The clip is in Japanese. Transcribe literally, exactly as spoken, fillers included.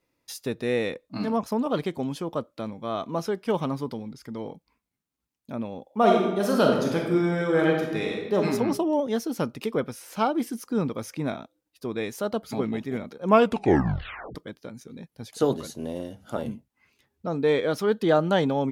してて、うん、でまあその中で結構面白かったのが、まあそれ今日話そうと思うんですけど、あのまあ安田さんで受託をやられてて、でもそもそも安田さんって結構やっぱサービス作るのとか好きな人で、スタートアップすごい向いてるなって、うん、前とかとかやってたんですよね、確かに。そうですね、はい。うん、なんでいやそれってやんないの